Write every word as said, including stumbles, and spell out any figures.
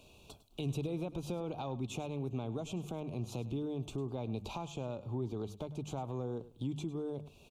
In today's episode, I will be chatting with my Russian friend and Siberian tour guide Natasha, who is a respected traveler, YouTuber,